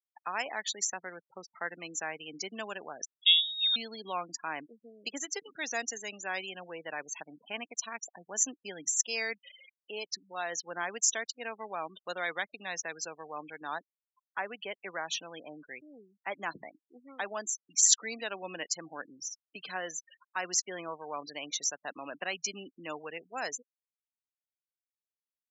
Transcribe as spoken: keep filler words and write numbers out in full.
I actually suffered with postpartum anxiety and didn't know what it was. Really long time mm-hmm. because it didn't present as anxiety in a way that I was having panic attacks. I wasn't feeling scared. It was when I would start to get overwhelmed, whether I recognized I was overwhelmed or not, I would get irrationally angry mm. at nothing. Mm-hmm. I once screamed at a woman at Tim Hortons because I was feeling overwhelmed and anxious at that moment, but I didn't know what it was.